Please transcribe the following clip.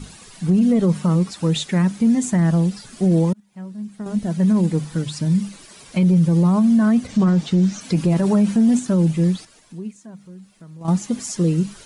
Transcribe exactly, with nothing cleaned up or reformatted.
We little folks were strapped in the saddles or held in front of an older person, and in the long night marches to get away from the soldiers, we suffered from loss of sleep,